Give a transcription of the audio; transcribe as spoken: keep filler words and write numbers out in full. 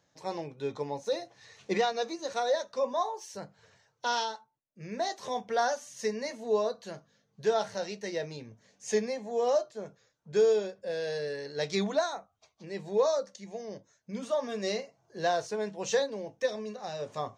en train donc de commencer, eh bien, Navi Zecharia commence à mettre en place ces névuot de Acharit Hayamim, ces névuot de euh, la Géoula, névuot qui vont nous emmener la semaine prochaine où on termine, euh, enfin,